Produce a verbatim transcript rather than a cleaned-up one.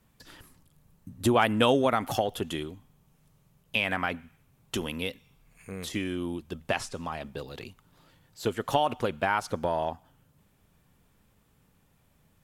do I know what I'm called to do, and am I doing it hmm. to the best of my ability? So if you're called to play basketball,